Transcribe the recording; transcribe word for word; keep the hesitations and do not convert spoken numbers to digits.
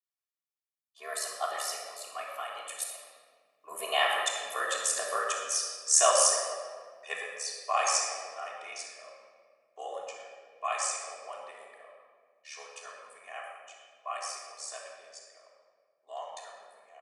Here are some other signals you might find interesting. Moving average, convergence, divergence, sell signal, pivots, buy signal nine days ago, Bollinger, buy signal one day ago, short-term moving average, buy signal seven days ago, long-term moving